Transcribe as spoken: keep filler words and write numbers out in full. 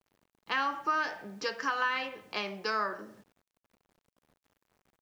Alfred, Jacalyn, and Derl.